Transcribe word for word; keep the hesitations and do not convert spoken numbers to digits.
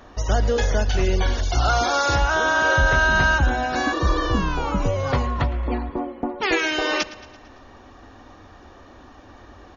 Sadosa clean. Ah.